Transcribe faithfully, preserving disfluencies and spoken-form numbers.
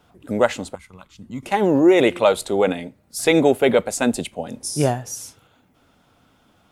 congressional special election, you came really close to winning, single-figure percentage points. Yes.